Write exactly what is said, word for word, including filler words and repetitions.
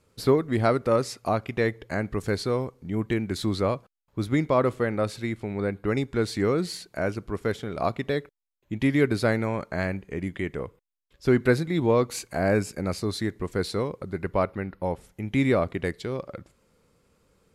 So we have with us architect and Professor Newton D'Souza, who's been part of our industry for more than twenty plus years as a professional architect, interior designer and educator. So he presently works as an associate professor at the Department of Interior Architecture at